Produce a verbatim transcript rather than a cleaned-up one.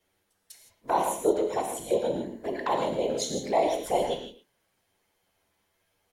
Was würde passieren, wenn alle Menschen gleichzeitig